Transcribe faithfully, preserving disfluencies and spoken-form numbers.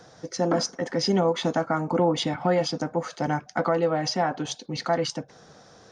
et sellest, et ka sinu ukse taga on Gruusia, hoia seda puhtana, aga oli vaja seadust, mis karistab